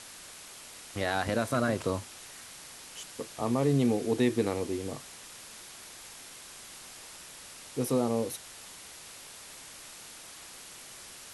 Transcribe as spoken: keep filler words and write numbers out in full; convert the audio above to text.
いやー、減らさないと。ちょっとあまりにもおデブなので今。で、そう、あの、